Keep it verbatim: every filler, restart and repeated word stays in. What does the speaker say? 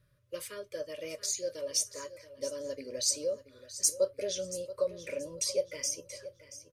La falta de reacció de l'Estat davant la violació es pot presumir com renúncia tàcita.